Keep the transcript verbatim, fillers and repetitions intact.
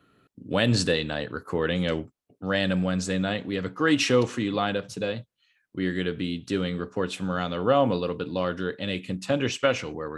Wednesday night recording, a random Wednesday night. We have a great show for you lined up today. We are going to be doing reports from around the realm, a little bit larger, and a contender special where we're